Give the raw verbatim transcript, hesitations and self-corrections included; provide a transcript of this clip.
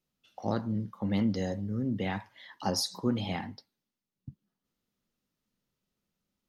Orden Kommende Nürnberg als Chorherr.